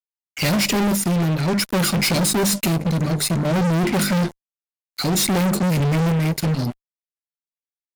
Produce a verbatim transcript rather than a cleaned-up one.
Hersteller vieler Lautsprecher und Chassis geben die maximal mögliche Auslenkung in Millimetern an.